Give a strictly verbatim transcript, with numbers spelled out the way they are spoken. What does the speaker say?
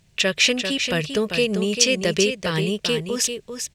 traction की परतों के नीचे दबे पानी के उस